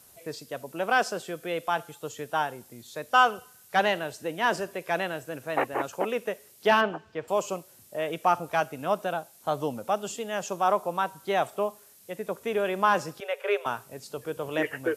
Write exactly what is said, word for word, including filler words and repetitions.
έκθεση και από πλευρά σας, η οποία υπάρχει στο σιρτάρι της ΕΤΑΔ. Κανένας δεν νοιάζεται, κανένας δεν φαίνεται να ασχολείται και αν και εφόσον ε, υπάρχουν κάτι νεότερα θα δούμε. Πάντως είναι ένα σοβαρό κομμάτι και αυτό, γιατί το κτίριο ρημάζει και είναι κρίμα, έτσι το οποίο το βλέπουμε